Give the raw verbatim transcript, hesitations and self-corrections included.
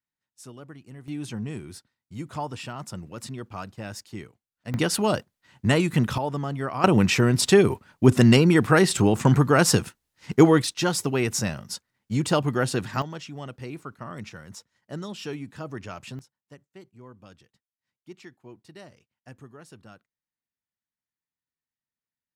Celebrity interviews or news, you call the shots on what's in your podcast queue. And guess what? Now you can call them on your auto insurance too with the Name Your Price tool from Progressive. It works just the way it sounds. You tell Progressive how much you want to pay for car insurance, and they'll show you coverage options that fit your budget. Get your quote today at progressive dot com.